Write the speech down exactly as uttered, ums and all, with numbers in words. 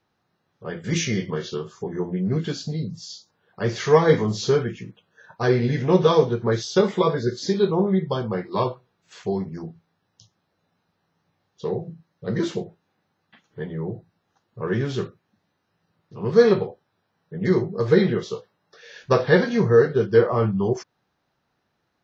I vitiate myself for your minutest needs. I thrive on servitude. I leave no doubt that my self-love is exceeded only by my love for you. So, I'm useful, and you are a user. I'm available, and you avail yourself. But haven't you heard that there are no